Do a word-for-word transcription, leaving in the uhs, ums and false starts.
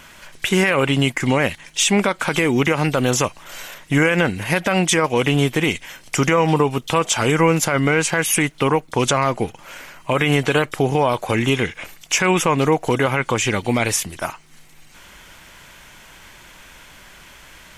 피해 어린이 규모에 심각하게 우려한다면서 유엔은 해당 지역 어린이들이 두려움으로부터 자유로운 삶을 살 수 있도록 보장하고 어린이들의 보호와 권리를 최우선으로 고려할 것이라고 말했습니다.